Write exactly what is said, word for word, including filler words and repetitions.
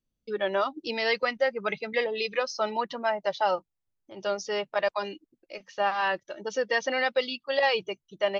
libro, ¿no? Y me doy cuenta que, por ejemplo, los libros son mucho más detallados. Entonces, para cuando... Exacto. Entonces te hacen una película y te quitan